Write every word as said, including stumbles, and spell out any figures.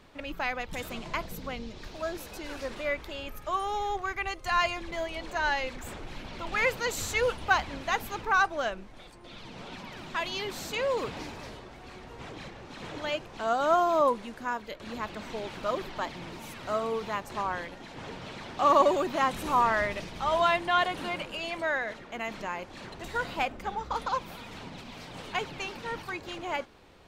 Enemy fire by pressing X when close to the barricades. Oh, we're gonna die a million times. So where's the shoot button? That's the problem. How do you shoot? Like, oh, you have to, you have to hold both buttons. Oh, that's hard. Oh, that's hard. Oh, I'm not a good aimer. And I've died. Did her head come off? I think her freaking head